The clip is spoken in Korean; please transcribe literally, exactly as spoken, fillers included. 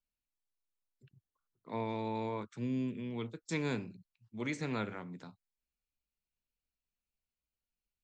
어, 동물 특징은 무리 생활을 합니다.